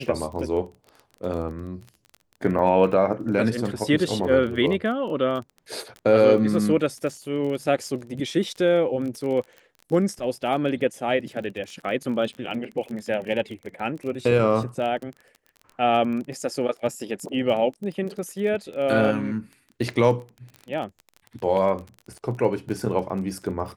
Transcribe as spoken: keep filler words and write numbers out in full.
da Das, machen das, so. Ähm, genau, da lerne also ich dann interessiert hoffentlich auch dich mal mehr äh, drüber. weniger oder also ist es so, Ähm, dass, dass du sagst, so die Geschichte und so Kunst aus damaliger Zeit, ich hatte der Schrei zum Beispiel angesprochen, ist ja relativ bekannt, würde ich, würde ich ja, jetzt sagen. Ähm, ist das sowas, was dich jetzt überhaupt nicht interessiert? Ähm, ähm, ich glaube, ja, boah, es kommt, glaube ich, ein bisschen drauf an, wie es gemacht